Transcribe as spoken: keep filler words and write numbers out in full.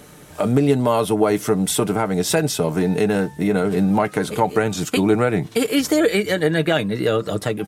a million miles away from sort of having a sense of in, in a, you know, in my case, a comprehensive school it, in Reading. Is there, and again, I'll, I'll take